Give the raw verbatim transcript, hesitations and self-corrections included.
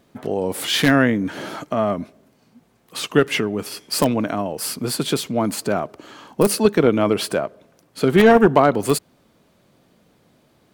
of sharing um, Scripture with someone else. This is just one step. Let's look at another step. So if you have your Bibles, let's